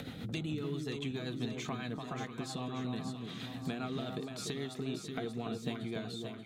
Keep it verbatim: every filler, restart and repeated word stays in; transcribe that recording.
videos that you guys have been trying to practice on. And, man, I love it. Seriously, I want to thank you guys so much.